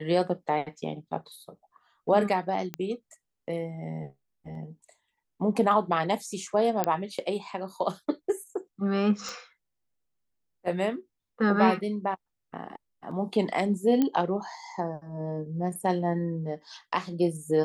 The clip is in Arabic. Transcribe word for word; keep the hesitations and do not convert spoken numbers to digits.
الرياضة بتاعتي يعني بتاعت الصبح، وارجع بقى البيت. آه، آه، ممكن اقعد مع نفسي شوية، ما بعملش اي حاجة خالص. ماشي. تمام. تمام. وبعدين بقى ممكن انزل اروح آه، مثلا احجز